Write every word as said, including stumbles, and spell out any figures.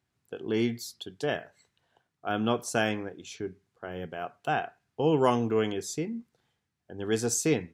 that leads to death. I am not saying that you should pray about that. All wrongdoing is sin, and there is a sin